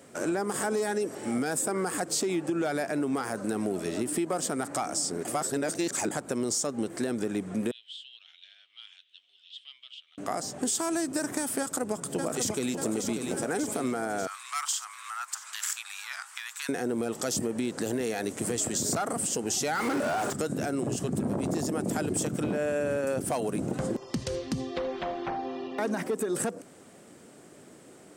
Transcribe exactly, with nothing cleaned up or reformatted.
لا محل يعني ما ثم حتى شيء يدل على أنه معهد نموذجي، في برشا نقائص فاخي دقيق حتى من صدمة التلامذة اللي بناو صورة على معهد نموذجي فهم برشا نقائص، إن شاء الله يدركها في أقرب وقت. إشكالية المبيت مثلا فما برشا من مناطق داخلية إذا كان أنا ما لقاش مبيت لهنا يعني كيفاش باش يتصرف شو باش يعمل، أعتقد أنه مشكلة المبيت لازم تحل بشكل فوري. عندنا حكاية الخط